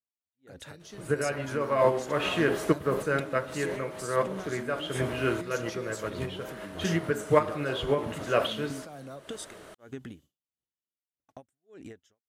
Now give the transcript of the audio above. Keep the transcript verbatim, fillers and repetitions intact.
Zrealizował właściwie w stu procentach jedną, która, o której zawsze mówi, że jest dla niego najważniejsza, czyli bezpłatne żłobki dla wszystkich.